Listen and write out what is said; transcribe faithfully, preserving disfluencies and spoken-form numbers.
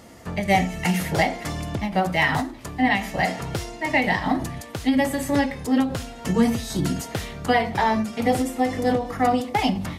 and then I flip and go down, and then I flip and I go down, and it does this like little with heat, but um, it does this like little curly thing.